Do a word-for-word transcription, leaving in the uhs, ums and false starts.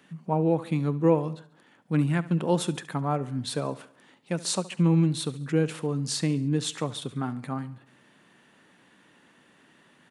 while walking abroad, when he happened also to come out of himself, he had such moments of dreadful, insane mistrust of mankind.